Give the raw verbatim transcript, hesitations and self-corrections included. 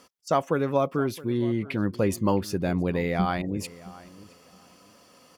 software developers, we can replace most of them with A I. And these